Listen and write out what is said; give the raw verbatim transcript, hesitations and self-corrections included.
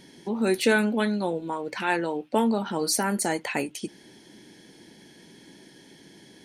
我去將軍澳茂泰路幫個後生仔睇跌